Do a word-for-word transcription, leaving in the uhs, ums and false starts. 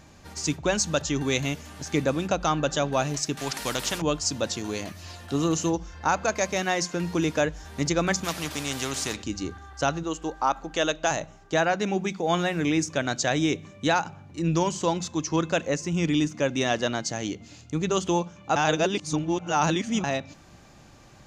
Sequence बचे हुए हैं, इसके डबिंग का काम बचा हुआ है, इसके पोस्ट प्रोडक्शन वर्क्स बचे हुए हैं। तो दोस्तों आपका क्या कहना है इस फिल्म को लेकर, नीचे कमेंट्स में अपनी ओपिनियन जरूर शेयर कीजिए। साथ ही दोस्तों आपको क्या लगता है, क्या राधे मूवी को ऑनलाइन रिलीज करना चाहिए या इन दोनों सॉन्ग्स को छोड़कर ऐसे ही रिलीज कर दिया जाना चाहिए? क्योंकि दोस्तों अब है